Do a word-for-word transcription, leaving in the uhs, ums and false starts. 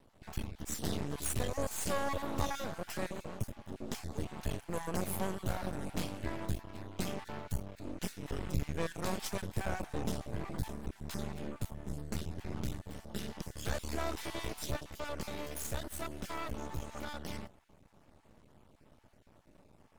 Still sort of mountain, non affondare, ti verrò a cercare. Cercami, cercami senza paura.